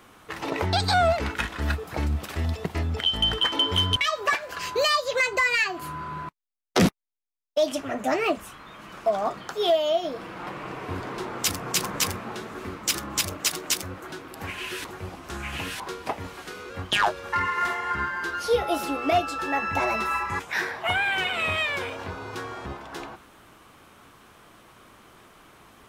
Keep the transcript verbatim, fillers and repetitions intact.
Magic McDonald's. Magic McDonald's. Okay. Here is your Magic McDonald's.